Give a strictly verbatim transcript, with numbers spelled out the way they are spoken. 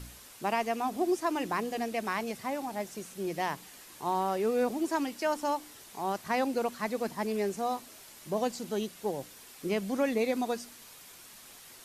말하자면 홍삼을 만드는데 많이 사용을 할 수 있습니다. 어, 요 홍삼을 쪄서 어, 다용도로 가지고 다니면서 먹을 수도 있고, 이제 물을 내려 먹을 수